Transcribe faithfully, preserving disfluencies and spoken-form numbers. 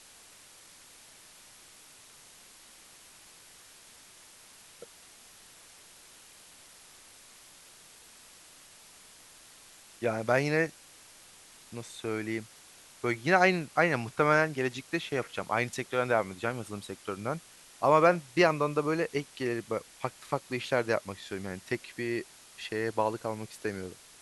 Yani ben yine nasıl söyleyeyim? Böyle yine aynı aynen muhtemelen gelecekte şey yapacağım. Aynı sektörden devam edeceğim, yazılım sektöründen. Ama ben bir yandan da böyle ek gelir, böyle farklı farklı işler de yapmak istiyorum. Yani tek bir şeye bağlı kalmak istemiyorum.